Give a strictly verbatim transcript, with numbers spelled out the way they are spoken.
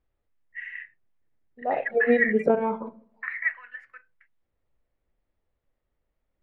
لا، تحب جميل أحرق بصراحة. أحرق ولا أسكت؟